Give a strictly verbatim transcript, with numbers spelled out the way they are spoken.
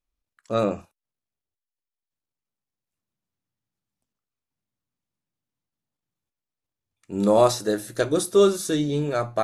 Hã. Nossa, deve ficar gostoso isso aí, hein?